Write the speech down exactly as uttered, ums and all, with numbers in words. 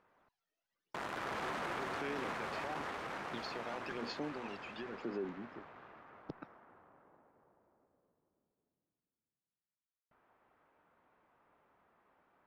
Après la plateforme, il serait intéressant d'en étudier la faisabilité.